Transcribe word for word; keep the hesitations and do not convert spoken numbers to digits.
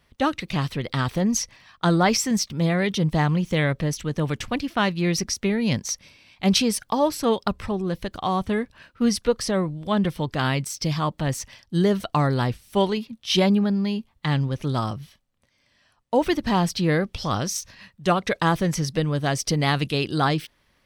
Doctor Catherine Athans, a licensed marriage and family therapist with over twenty-five years' experience, and she is also a prolific author whose books are wonderful guides to help us live our life fully, genuinely, and with love. Over the past year plus, Doctor Athans has been with us to navigate life